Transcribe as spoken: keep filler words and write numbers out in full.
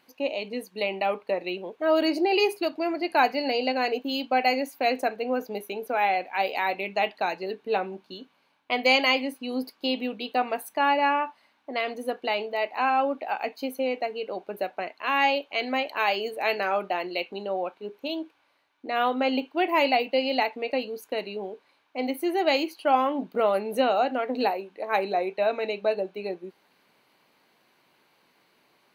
उसके edges blend out कर रही हूँ। ओरिजिनली इस लुक में मुझे काजल नहीं लगानी थी, but I just felt something was missing, so I I added that Kajal plum की, and then I just used के ब्यूटी का mascara and I'm just applying that out uh, अच्छे से, ताकि it opens up my eye, and my eyes are now done. Let me know what you think. Now मैं liquid highlighter ये Lakme का use कर रही हूँ, and this is a very strong bronzer, not a light highlighter. मैंने एक बार गलती कर दी।